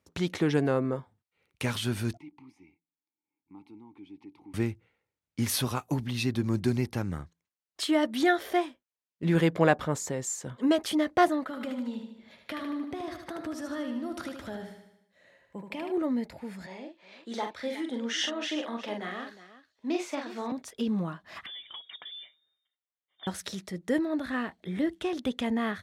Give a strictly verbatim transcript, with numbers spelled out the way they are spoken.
explique le jeune homme. Car je veux t'épouser. Maintenant que je t'ai trouvé, il sera obligé de me donner ta main. Tu as bien fait, lui répond la princesse. Mais tu n'as pas encore gagné, car mon père t'imposera une autre épreuve. Au cas où l'on me trouverait, il a prévu de nous changer en canards, mes servantes et moi. Lorsqu'il te demandera lequel des canards